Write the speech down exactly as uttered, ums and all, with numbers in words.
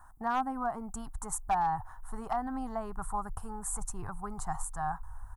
Now they were in deep despair, for the enemy lay before the king's city of Winchester.